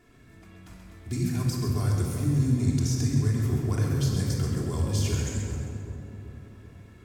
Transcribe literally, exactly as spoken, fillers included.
Beef helps provide the fuel you need to stay ready for whatever's next on your wellness journey.